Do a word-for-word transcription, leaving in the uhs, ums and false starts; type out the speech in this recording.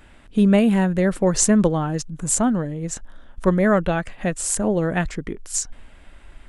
He may have therefore symbolized the sun rays, for Merodach had solar attributes.